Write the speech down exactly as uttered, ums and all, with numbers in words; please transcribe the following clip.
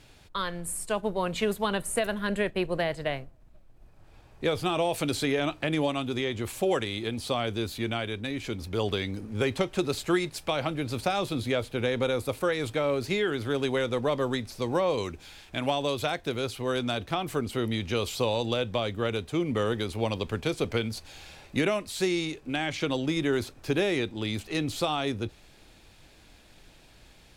unstoppable, and she was one of seven hundred people there today. Yeah, it's not often to see anyone under the age of forty inside this United Nations building. They took to the streets by hundreds of thousands yesterday, but as the phrase goes, here is really where the rubber meets the road. And while those activists were in that conference room you just saw, led by Greta Thunberg as one of the participants, you don't see national leaders today, at least, inside the